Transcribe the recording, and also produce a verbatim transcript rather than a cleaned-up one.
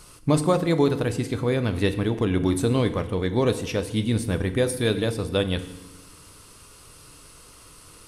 Москва требует от российских военных взять Мариуполь любой ценой. Портовый город сейчас единственное препятствие для создания